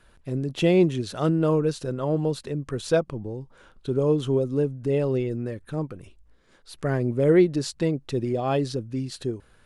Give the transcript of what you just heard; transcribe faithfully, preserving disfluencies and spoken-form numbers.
and the changes unnoticed and almost imperceptible to those who had lived daily in their company, sprang very distinct to the eyes of these two.